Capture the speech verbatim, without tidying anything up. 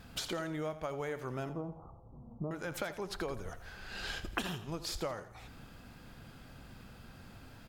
Stirring you up by way of remembrance? In fact, let's go there. Let's start.